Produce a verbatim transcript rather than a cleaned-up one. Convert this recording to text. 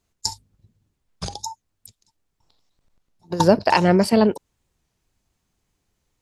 بالظبط. انا مثلا